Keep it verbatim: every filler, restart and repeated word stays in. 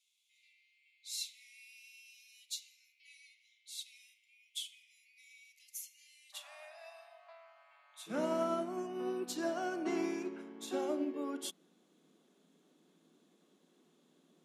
唱着你唱不出